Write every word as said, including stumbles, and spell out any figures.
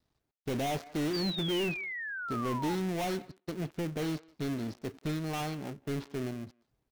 Sadowski introduced the Rabin White signature-based Indies, the clean line of instruments.